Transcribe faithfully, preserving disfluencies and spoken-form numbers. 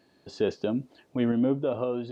system. We remove the hose